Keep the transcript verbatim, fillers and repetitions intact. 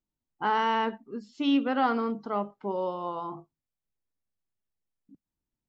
Eh, sì, però non troppo.